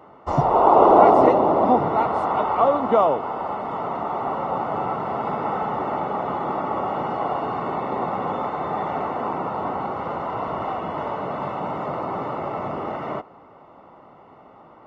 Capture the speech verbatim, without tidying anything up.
That's it. Oh, that's an own goal.